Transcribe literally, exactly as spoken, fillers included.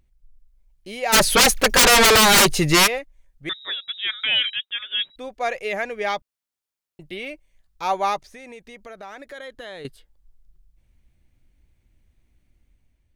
ई आश्वस्त करय वाला अछि जे वस्तु पर एहन व्यापक गारंटी आ वापसी नीति प्रदान करैत अछि।